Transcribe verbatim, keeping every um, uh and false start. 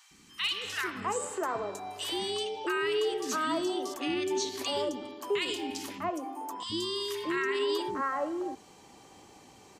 Eight flowers. E I G H T. Eight. E I